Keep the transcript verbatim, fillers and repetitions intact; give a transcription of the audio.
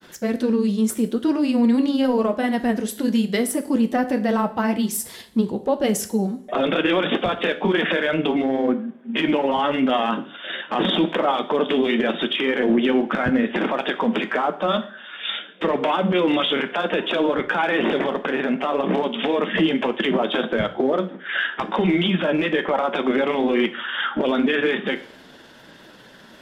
Expertul Institutului Uniunii Europene pentru Studii de Securitate de la Paris, Nicu Popescu. Într-adevăr, situația cu referendumul din Olanda asupra acordului de asociere U E-Ucraina este foarte complicată. Probabil majoritatea celor care se vor prezenta la vot vor fi împotriva acestui acord. Acum miza nedeclarată a guvernului olandez este